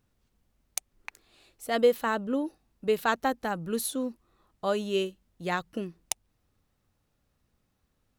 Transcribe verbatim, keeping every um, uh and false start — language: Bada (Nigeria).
Sabefablu befatatablusu oye yaku.